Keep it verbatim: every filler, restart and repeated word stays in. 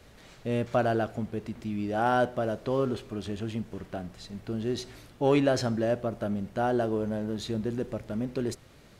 eh, para la competitividad, para todos los procesos importantes. Entonces, hoy la Asamblea Departamental, la Gobernación del Departamento les